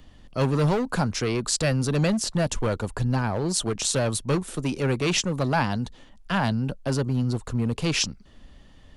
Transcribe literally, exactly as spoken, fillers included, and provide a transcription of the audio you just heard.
Over the whole country extends an immense network of canals which serves both for the irrigation of the land and as a means of communication.